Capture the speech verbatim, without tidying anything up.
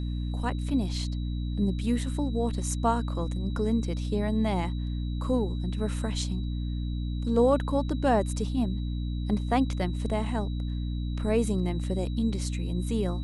quite finished, and the beautiful water sparkled and glinted here and there, cool and refreshing. The Lord called the birds to him, and thanked them for their help, praising them for their industry and zeal.